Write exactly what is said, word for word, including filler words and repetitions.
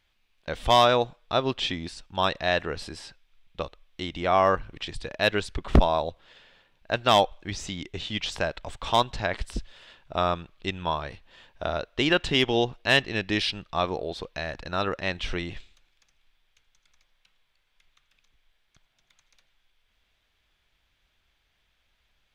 a file, I will choose my addresses.adr, which is the address book file. And now we see a huge set of contacts um, in my uh, data table. And in addition, I will also add another entry.